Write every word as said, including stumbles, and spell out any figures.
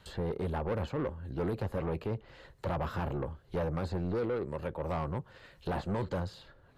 se elabora solo. El duelo hay que hacerlo, hay que trabajarlo. Y además el duelo, hemos recordado, ¿no?, las notas